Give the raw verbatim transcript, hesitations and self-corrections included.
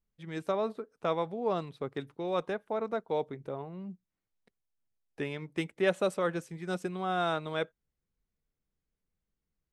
mesmo tava, tava voando, só que ele ficou até fora da Copa, então tem, tem que ter essa sorte assim de nascer numa, numa época